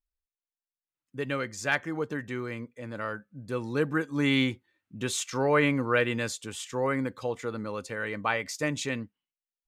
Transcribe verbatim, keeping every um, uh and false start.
that know exactly what they're doing and that are deliberately destroying readiness, destroying the culture of the military, and by extension,